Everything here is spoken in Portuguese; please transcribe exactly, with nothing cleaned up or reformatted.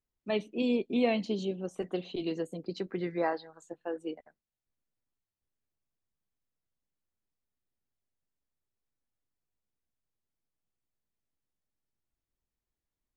Mas e, e antes de você ter filhos, assim, que tipo de viagem você fazia?